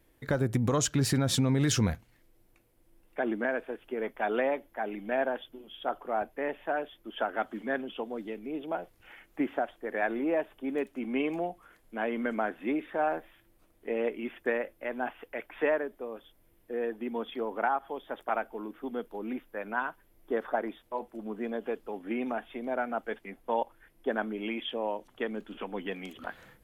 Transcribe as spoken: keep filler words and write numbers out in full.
Είχατε την πρόσκληση να συνομιλήσουμε. Καλημέρα σας κύριε Καλέ, καλημέρα στους ακροατές σας, τους αγαπημένους ομογενείς μας της Αυστραλίας, και είναι τιμή μου να είμαι μαζί σας. Ε, είστε ένας εξαίρετος ε, δημοσιογράφος, σας παρακολουθούμε πολύ στενά και ευχαριστώ που μου δίνετε το βήμα σήμερα να απευθυνθώ και να μιλήσω και με τους ομογενείς μας.